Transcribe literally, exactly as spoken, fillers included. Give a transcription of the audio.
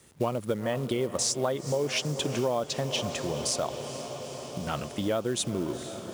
One of the men gave a slight motion to draw attention to himself. None of the others moved.